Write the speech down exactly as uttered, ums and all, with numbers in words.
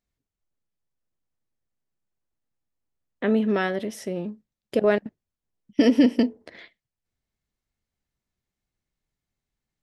A mis madres, sí. Qué bueno.